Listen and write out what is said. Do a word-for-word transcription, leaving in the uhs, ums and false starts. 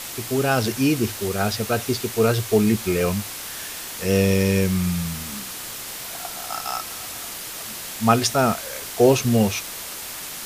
και κουράζει, ήδη έχει κουράσει, απλά αρχίζει και κουράζει πολύ πλέον. Ε, μάλιστα κόσμος